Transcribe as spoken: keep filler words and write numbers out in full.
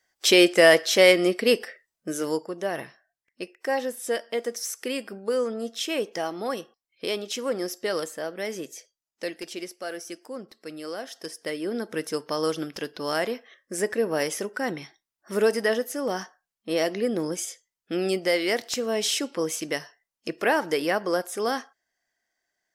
Чей-то отчаянный крик, звук удара. И, кажется, этот вскрик был не чей-то, а мой. Я ничего не успела сообразить. Только через пару секунд поняла, что стою на противоположном тротуаре, закрываясь руками. Вроде даже цела. Я оглянулась. Недоверчиво ощупала себя. И правда, я была цела.